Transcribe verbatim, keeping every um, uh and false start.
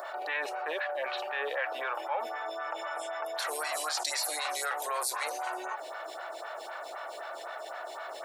Stay safe and stay at your home. Throw use tissue in your clothes bin.